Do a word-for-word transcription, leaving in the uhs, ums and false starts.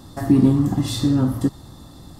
feeling I should have just